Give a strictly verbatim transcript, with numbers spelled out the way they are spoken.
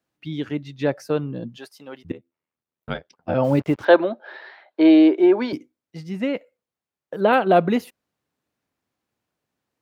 puis Reggie Jackson, Justin Holiday, Ouais. heu, ont été très bons et et oui, je disais, là, la blessure